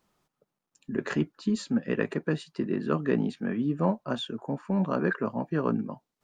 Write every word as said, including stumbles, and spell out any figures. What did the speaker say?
Le cryptisme est la capacité des organismes vivants à se confondre avec leur environnement.